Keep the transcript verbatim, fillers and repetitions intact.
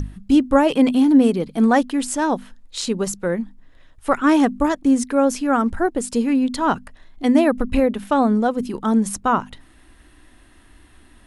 "Be bright and animated and like yourself," she whispered, "for I have brought these girls here on purpose to hear you talk, and they are prepared to fall in love with you on the spot."